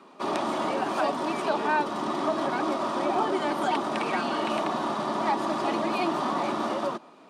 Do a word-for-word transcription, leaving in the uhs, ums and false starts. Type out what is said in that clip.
But we still have probably around here for three hours. Probably there for like three hours. Yeah, so twenty-three.